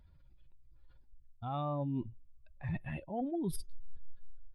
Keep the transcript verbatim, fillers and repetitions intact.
Um, I, I almost